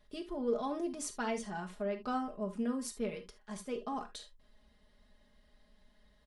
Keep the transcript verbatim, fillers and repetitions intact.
People will only despise her for a girl of no spirit, as they ought.